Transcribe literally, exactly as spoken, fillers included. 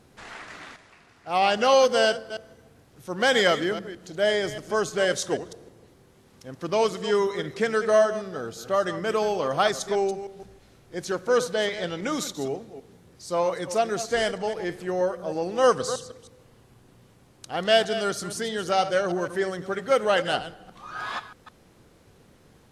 Now, I know that for many of you, today is the first day of school. And for those of you in kindergarten or starting middle or high school, it's your first day in a new school, so it's understandable if you're a little nervous. I imagine there's some seniors out there who are feeling pretty good right now.